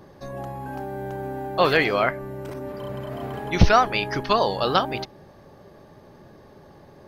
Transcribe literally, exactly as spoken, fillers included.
Oh, there you are. You found me, Kupo. Allow me to...